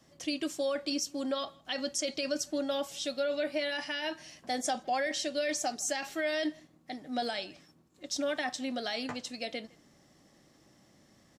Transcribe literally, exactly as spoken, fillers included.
three to four teaspoon of, I would say tablespoon of sugar over here I have, then some powdered sugar, some saffron, and malai. It's not actually malai which we get in.